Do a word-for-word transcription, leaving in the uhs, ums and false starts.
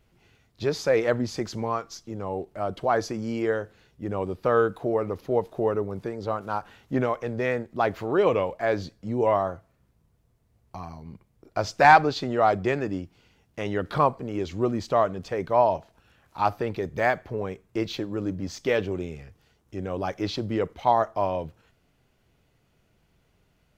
just say every six months, you know, uh, twice a year, you know, the third quarter, the fourth quarter, when things aren't not, you know, and then like for real though, as you are um, establishing your identity and your company is really starting to take off, I think at that point, it should really be scheduled in, you know, like it should be a part of